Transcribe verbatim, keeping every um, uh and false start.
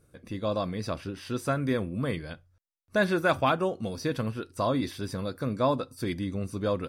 提高到每小时 十三点五美元。但是在华州某些城市早已实行了更高的最低工资标准。